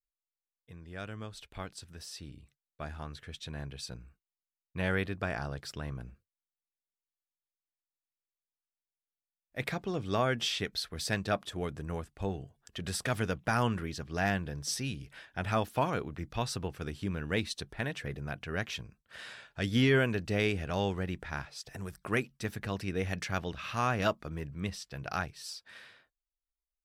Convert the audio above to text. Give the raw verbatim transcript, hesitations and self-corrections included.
In the Uttermost Parts of the Sea by Hans Christian Andersen. Narrated by Alex Lehman. A couple of large ships were sent up toward the North Pole to discover the boundaries of land and sea and how far it would be possible for the human race to penetrate in that direction. A year and a day had already passed, and with great difficulty they had traveled high up amid mist and ice.